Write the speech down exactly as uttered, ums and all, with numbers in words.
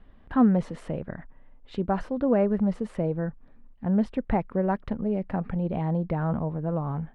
Come, Missus Savor." She bustled away with Missus Savor, and Mister Peck reluctantly accompanied Annie down over the lawn.